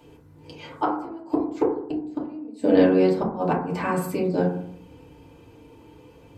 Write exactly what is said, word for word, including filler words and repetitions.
آیتم کنترل اینطوری میتونه روی تاباوری تاثیر داره.